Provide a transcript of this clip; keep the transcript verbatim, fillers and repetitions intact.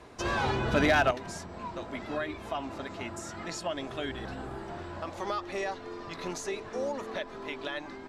For the adults, that'll be great fun for the kids, this one included. And from up here, you can see all of Peppa Pig Land